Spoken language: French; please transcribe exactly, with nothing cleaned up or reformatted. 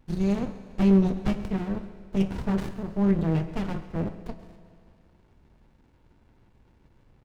Dieu a mis à cœur et croit au rôle de la thérapeute